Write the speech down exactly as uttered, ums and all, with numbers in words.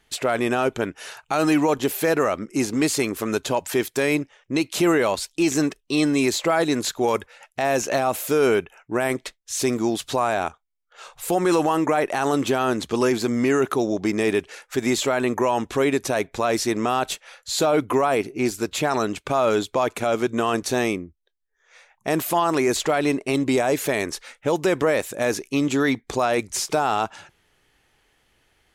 Australian Open. Only Roger Federer is missing from the top fifteen. Nick Kyrgios isn't in the Australian squad as our third ranked singles player. Formula One great Alan Jones believes a miracle will be needed for the Australian Grand Prix to take place in March. So great is the challenge posed by covid nineteen. And finally, Australian N B A fans held their breath as injury-plagued star